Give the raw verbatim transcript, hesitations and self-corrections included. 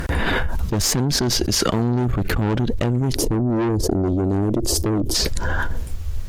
The census is only recorded every ten years in the United States.